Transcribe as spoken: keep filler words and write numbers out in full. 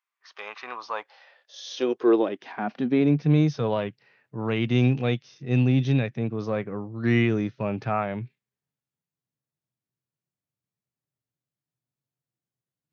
expansion was like super like captivating to me. So like raiding like in Legion, I think was like a really fun time.